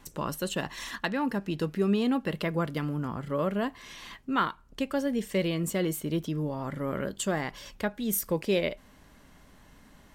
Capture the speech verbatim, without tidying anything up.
risposta, cioè abbiamo capito più o meno perché guardiamo un horror, ma che cosa differenzia le serie tv horror? Cioè capisco che